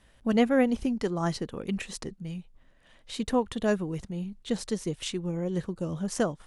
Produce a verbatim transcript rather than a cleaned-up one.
Whenever anything delighted or interested me, she talked it over with me just as if she were a little girl herself.